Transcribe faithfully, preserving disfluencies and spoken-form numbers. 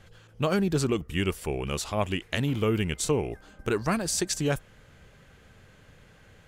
Not only does it look beautiful and there was hardly any loading at all, but it ran at sixty F P S